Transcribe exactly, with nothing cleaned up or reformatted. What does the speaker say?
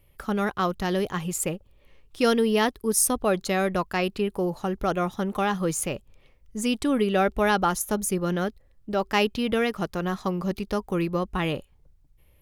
খনৰ আওতালৈ আহিছে কিয়নো ইয়াত উচ্চ পৰ্যায়ৰ ডকাইতিৰ কৌশল প্ৰদৰ্শন কৰা হৈছে যিটো ৰীলৰ পৰা বাস্তৱ জীৱনত ডকাইতিৰ দৰে ঘটনা সংঘটিত কৰিব পাৰে।